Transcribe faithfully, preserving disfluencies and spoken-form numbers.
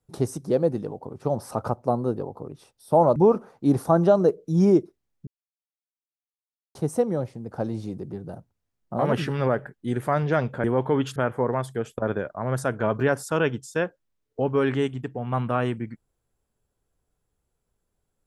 kesik yemedi Livakovic. Oğlum sakatlandı Livakovic. Sonra Bur İrfan Can da iyi kesemiyorsun şimdi kaleciyi de birden. Anladın Ama mı? şimdi bak İrfan Can, Livakovic performans gösterdi. Ama mesela Gabriel Sara gitse o bölgeye gidip ondan daha iyi bir